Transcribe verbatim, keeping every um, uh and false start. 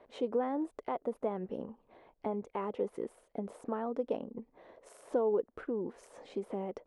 She glanced at the stamping and addresses and smiled again. "So it proves," she said,